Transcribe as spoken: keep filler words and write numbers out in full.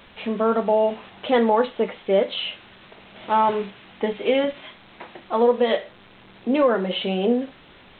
convertible Kenmore six stitch. Um, this is a little bit newer machine.